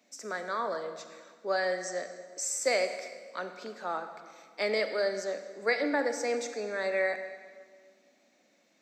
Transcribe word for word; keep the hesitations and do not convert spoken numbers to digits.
to my knowledge, was Sick on Peacock, and it was written by the same screenwriter